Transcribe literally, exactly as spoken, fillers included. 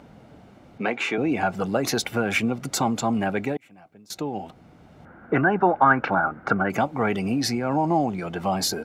Make sure you have the latest version of the TomTom navigation app installed. Enable iCloud to make upgrading easier on all your devices.